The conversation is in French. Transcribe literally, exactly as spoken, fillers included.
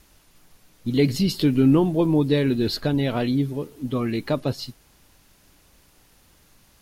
Il existe de nombreux modèles de scanners à livre dont les capacités